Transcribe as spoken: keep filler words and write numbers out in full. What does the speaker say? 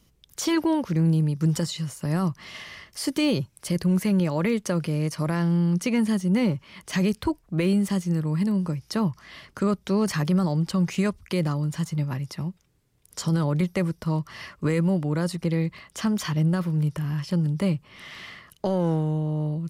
칠공구육 님이 문자 주셨어요. 수디, 제 동생이 어릴 적에 저랑 찍은 사진을 자기 톡 메인 사진으로 해놓은 거 있죠? 그것도 자기만 엄청 귀엽게 나온 사진을 말이죠. 저는 어릴 때부터 외모 몰아주기를 참 잘했나 봅니다 하셨는데 어,